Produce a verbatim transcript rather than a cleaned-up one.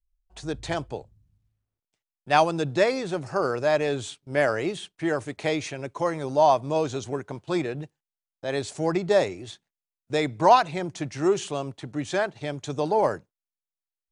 to the temple. Now, when the days of her, that is Mary's, purification according to the law of Moses were completed, that is forty days, they brought him to Jerusalem to present him to the Lord.